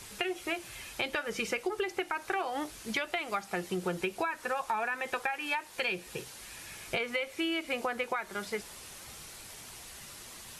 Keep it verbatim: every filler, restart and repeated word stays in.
trece. Entonces, si se cumple este patrón, yo tengo hasta el cincuenta y cuatro, ahora me tocaría trece. Es decir, cincuenta y cuatro,